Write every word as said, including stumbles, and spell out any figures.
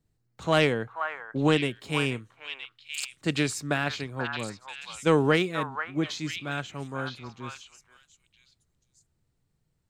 player, player when it came, when it came to just smashing home runs. The rate at which he smashed home runs was just